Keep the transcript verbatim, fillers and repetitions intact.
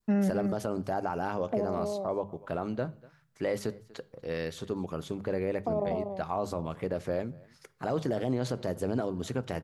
سلام امم. مثلا وانت قاعد على قهوه كده مع اه. اصحابك والكلام ده، تلاقي صوت آه، صوت ام كلثوم كده جاي لك من بعيد، اه. عظمه كده، فاهم؟ حلاوه الاغاني اصلا بتاعت زمان او الموسيقى بتاعت